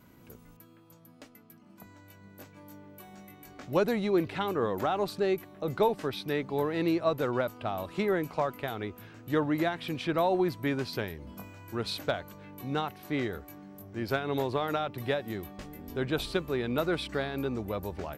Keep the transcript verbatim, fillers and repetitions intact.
Whether you encounter a rattlesnake, a gopher snake, or any other reptile here in Clark County, your reaction should always be the same. Respect, not fear. These animals aren't out to get you. They're just simply another strand in the web of life.